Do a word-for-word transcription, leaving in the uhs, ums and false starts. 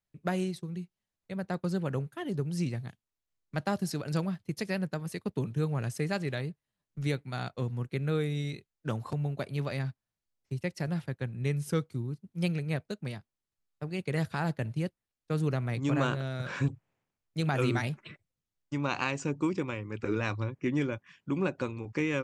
Bay xuống đi. Nếu mà tao có rơi vào đống cát hay đống gì chẳng hạn, mà tao thực sự vẫn sống à, thì chắc chắn là tao vẫn sẽ có tổn thương hoặc là xây xát gì đấy. Việc mà ở một cái nơi đồng không mông quạnh như vậy à, thì chắc chắn là phải cần nên sơ cứu nhanh lên ngay lập tức mày ạ. Tao nghĩ cái đây là khá là cần thiết, cho dù là mày có Nhưng đang mà ờ, nhưng mà gì ừ, mày? nhưng mà ai sơ cứu cho mày, mày tự làm hả? Kiểu như là đúng là cần một cái ờ,